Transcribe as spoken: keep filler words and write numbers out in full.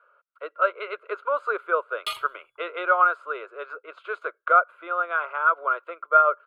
It, like, it, it's mostly a feel thing for me. It, it honestly is. It's, it's just a gut feeling I have when I think about